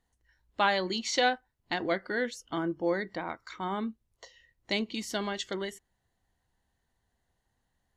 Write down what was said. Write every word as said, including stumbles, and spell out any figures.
by Alicia at workers on board dot com. Thank you so much for listening.